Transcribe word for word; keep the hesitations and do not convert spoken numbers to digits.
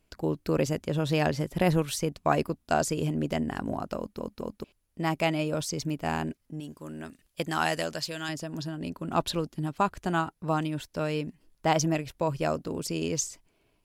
kulttuuriset ja sosiaaliset resurssit vaikuttaa siihen, miten nämä muotoutuu. Nämäkään ei ole siis mitään, niin kuin, että nämä ajateltaisiin jonain semmoisena niin kuin absoluuttisena faktana, vaan just toi, tämä esimerkiksi pohjautuu siis